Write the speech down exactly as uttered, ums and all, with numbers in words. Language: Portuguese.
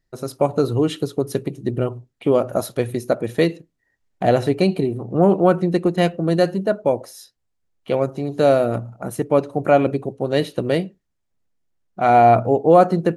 Essas portas rústicas, quando você pinta de branco, que o- a superfície está perfeita, aí ela fica incrível. Uma, uma tinta que eu te recomendo é a tinta epoxy, que é uma tinta. Aí você pode comprar ela bicomponente também. A, ou, ou a tinta